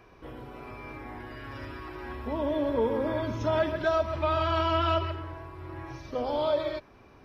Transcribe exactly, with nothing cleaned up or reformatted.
Who said the farm soil?